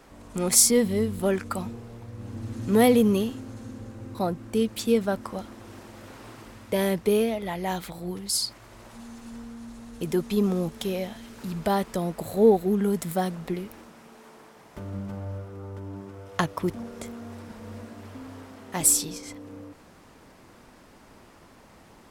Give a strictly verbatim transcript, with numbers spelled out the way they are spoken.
Monsieur veut volcan. Moi l'aîné, rend des pieds vaquois, d'un bel la lave rose. Et depuis mon cœur, il bat en gros rouleau de vagues bleues. Écoute, assise.